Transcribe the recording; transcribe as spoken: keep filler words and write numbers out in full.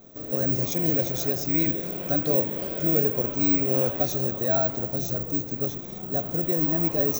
Organizaciones de la sociedad civil, tanto clubes deportivos, espacios de teatro, espacios artísticos, la propia dinámica del